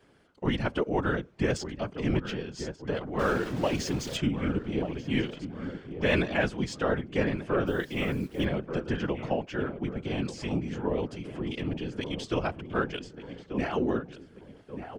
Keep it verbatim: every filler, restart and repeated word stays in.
or you'd have to order a disk of images that were licensed to you to be able to use. Then as we started getting further in, you know, the digital culture, we began seeing these royalty-free images that you'd still have to purchase. Now we're